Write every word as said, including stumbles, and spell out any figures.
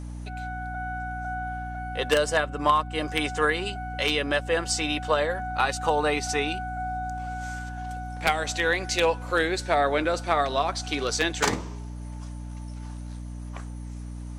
It does have the Mach M P three, A M F M C D player, ice cold A C, power steering, tilt, cruise, power windows, power locks, keyless entry.